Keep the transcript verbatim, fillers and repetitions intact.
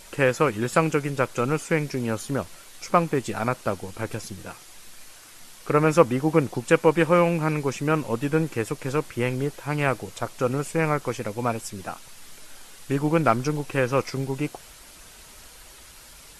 해서 일상적인 작전을 수행 중이었으며 추방되지 않았다고 밝혔습니다. 그러면서 미국은 국제법이 허용하는 곳이면 어디든 계속해서 비행 및 항해하고 작전을 수행할 것이라고 말했습니다. 미국은 남중국해에서 중국이